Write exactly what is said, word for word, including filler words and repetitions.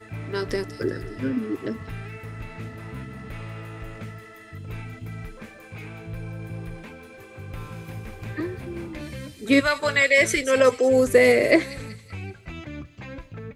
No tengo la menor idea. Yo iba a poner ese y no lo puse.